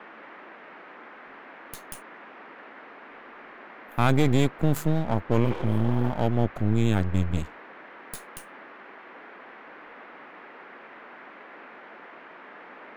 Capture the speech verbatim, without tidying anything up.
Agége kún fún ọ̀pọ̀lọpọ̀ àwọn ọmọkùnrin àgbègbè.